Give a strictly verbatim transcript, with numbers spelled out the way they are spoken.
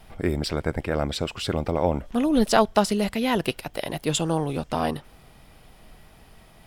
ihmisellä tietenkin elämässä joskus silloin tällä on. Mä luulen, että se auttaa sille ehkä jälkikäteen, että jos on ollut jotain